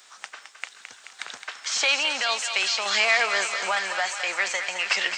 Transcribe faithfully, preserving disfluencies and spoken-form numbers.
Shaving Bill's facial hair was one of the best favors I think it could have